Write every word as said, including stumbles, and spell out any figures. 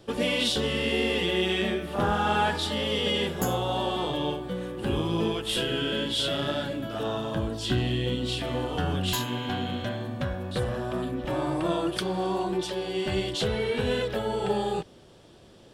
主的心发起后，如赤身到金羞耻，三宝中极之